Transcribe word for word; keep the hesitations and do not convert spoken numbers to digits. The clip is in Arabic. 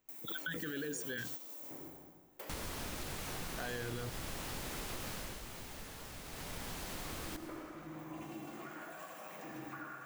فاكر الاسم يعني. ايوه لا